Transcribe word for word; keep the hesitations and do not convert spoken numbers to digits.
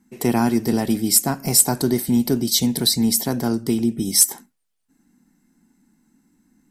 Il letterario della rivista è stato definito di centro-sinistra dal "Daily Beast".